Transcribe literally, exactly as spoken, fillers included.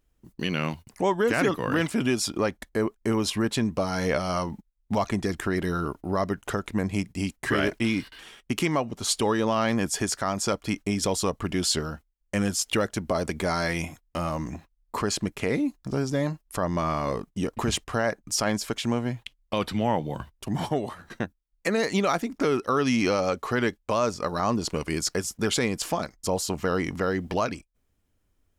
you know, well, Renfield, category. Renfield is like, it, it was written by uh, Walking Dead creator Robert Kirkman. He he created right. he he came up with the storyline. It's his concept. He he's also a producer, and it's directed by the guy um, Chris McKay. Is that his name? From uh, Chris Pratt science fiction movie. Oh, Tomorrow War. Tomorrow War. And it, you know, I think the early uh, critic buzz around this movie is it's they're saying it's fun. It's also very very bloody.